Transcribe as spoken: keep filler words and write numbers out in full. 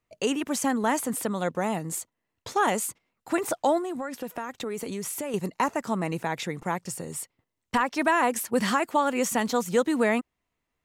eighty percent less than similar brands. Plus, Quince only works with factories that use safe and ethical manufacturing practices. Pack your bags with high-quality essentials you'll be wearing